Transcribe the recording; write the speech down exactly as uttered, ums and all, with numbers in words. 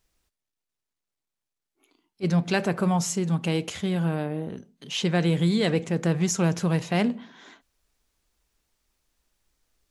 Et donc là, tu as commencé donc, à écrire euh, chez Valérie avec ta ta vue sur la Tour Eiffel.